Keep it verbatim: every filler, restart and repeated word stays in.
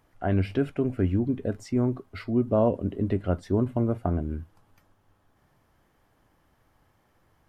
Eine Stiftung für Jugenderziehung, Schulbau und Integration von Gefangenen.